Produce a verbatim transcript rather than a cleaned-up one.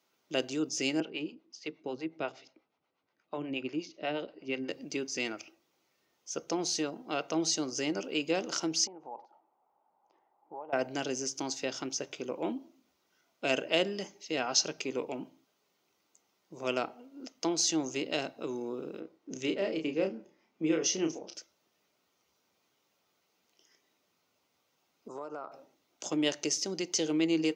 لا ديود زينر اي supposé parfait on néglige R ديال ديود زينر. cette tension tension زينر ايكال خمسين فولت. فوالا عندنا الريزيستانس فيها خمسة كيلو اوم ار ال فيها عشرة كيلو اوم. فوالا التونسيون في ا او في ا ايكال مية وعشرين فولت. فوالا première question déterminer les